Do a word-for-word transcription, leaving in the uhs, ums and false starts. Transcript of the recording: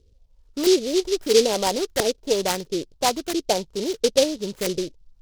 మీ వీధి చిరునామాను టైప్ చేయడానికి తదుపరి పంక్తిని ఉపయోగించండి.